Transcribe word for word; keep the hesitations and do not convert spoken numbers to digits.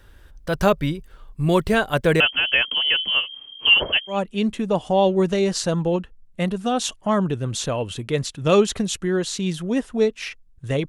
तथापि, मोठ्या आतड्या brought into the hall where they assembled, and thus armed themselves against those conspiracies with which they